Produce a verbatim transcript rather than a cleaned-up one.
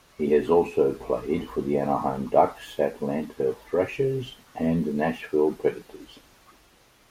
He has also played for the Anaheim Ducks, Atlanta Thrashers, and Nashville Predators.